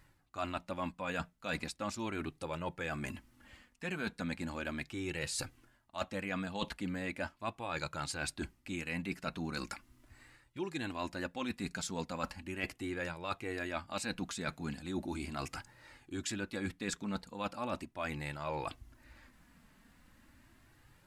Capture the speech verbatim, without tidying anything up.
Kannattavampaa ja kaikesta on suoriuduttava nopeammin. Terveyttämmekin hoidamme kiireessä. Ateriamme hotkimme eikä vapaa-aikakaan säästy kiireen diktatuurilta. Julkinen valta ja politiikka suoltavat direktiivejä, lakeja ja asetuksia kuin liukuhihnalta. Yksilöt ja yhteiskunnat ovat alati paineen alla.